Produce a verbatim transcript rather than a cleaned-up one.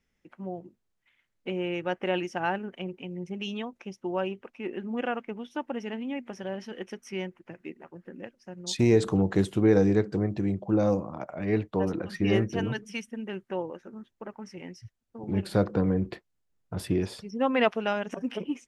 como eh, materializada en, en- en ese niño que estuvo ahí, porque es muy raro que justo apareciera el niño y pasara ese, ese accidente también, ¿me hago entender? O sea, no, Sí, es como que estuviera directamente vinculado a, a él todo las el accidente, coincidencias no ¿no? existen del todo, eso no es pura coincidencia, todo muy raro. Exactamente, así es. Y si no, mira, pues la verdad que